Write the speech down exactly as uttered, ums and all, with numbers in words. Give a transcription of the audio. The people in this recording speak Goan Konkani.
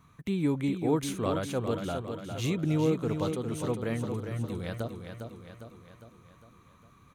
नटी योगी ओट्स फ्लॉराच्या बदला जीब निवळ करपाचो दुसरो ब्रँड बदलून दिवं येता?